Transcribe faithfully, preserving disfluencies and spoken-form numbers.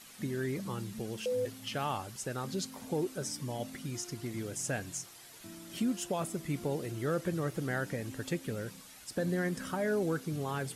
theory on bullshit jobs, and I'll just quote a small piece to give you a sense. Huge swaths of people in Europe and North America in particular spend their entire working lives